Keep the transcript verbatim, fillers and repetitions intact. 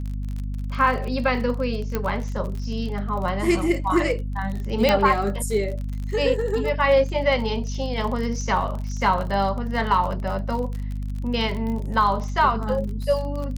他一般都会是玩手机，然后玩得很欢，这样子。你没有了解？对，你会发现现在年轻人或者是小小的或者是老的都年老少都都